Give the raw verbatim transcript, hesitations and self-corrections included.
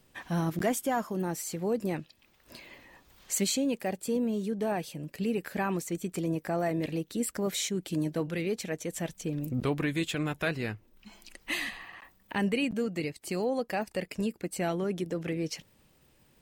В гостях у нас сегодня священник Артемий Юдахин, клирик храма святителя Николая Мерликийского в Щукине. Добрый вечер, отец Артемий. Добрый вечер, Наталья. Андрей Дударев, теолог, автор книг по теологии. Добрый вечер.